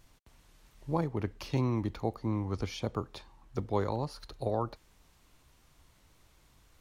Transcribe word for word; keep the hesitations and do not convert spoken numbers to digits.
"Why would a king be talking with a shepherd?" the boy asked, awed.